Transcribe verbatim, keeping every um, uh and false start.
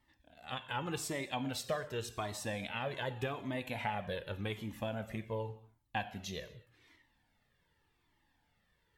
I, I'm going to say, I'm going to start this by saying I, I don't make a habit of making fun of people at the gym.